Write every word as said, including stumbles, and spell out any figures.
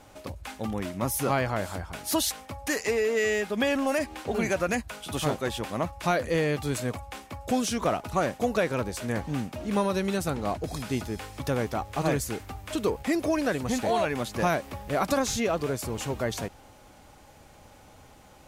と思います。はいはいはいはい。そして、えー、とメールのね送り方ね、うん、ちょっと紹介しようかな。はい、はい、えーとですね今週から、はい、今回からですね、うん、今まで皆さんが送っていていただいたアドレス、はい、ちょっと変更になりまして変更になりまして、はい、えー、新しいアドレスを紹介したい。